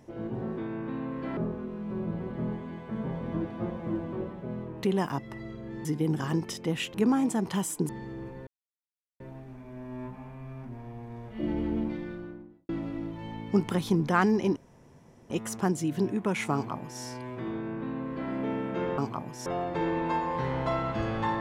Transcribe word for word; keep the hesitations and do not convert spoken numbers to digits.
Stille ab. Sie den Rand der St- gemeinsam tasten. Und brechen dann in expansiven Überschwang aus. aus.